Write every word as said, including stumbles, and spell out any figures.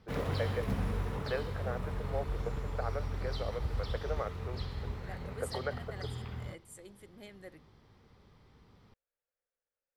حاجة لا يقولك أنا عديت الموقف بس أنت عملت كذا وعملت ما أنت كده ما عديتوش لأ طب أنت اسأل كونك بقى فاكر تلاتين تسعين في المية من الرج